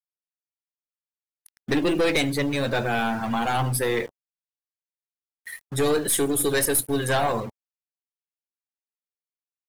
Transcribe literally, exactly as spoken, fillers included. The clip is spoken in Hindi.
बिल्कुल कोई टेंशन नहीं होता था, हम आराम से जो शुरू सुबह से स्कूल जाओ